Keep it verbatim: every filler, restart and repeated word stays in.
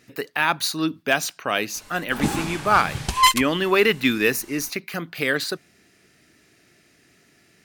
Get the absolute best price on everything you buy. The only way to do this is to compare